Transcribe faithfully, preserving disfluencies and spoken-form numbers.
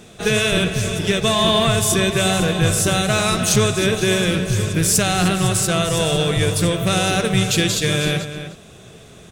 دیگه باعث درد سرم شده دل به صحن و سرای تو پر میکشه.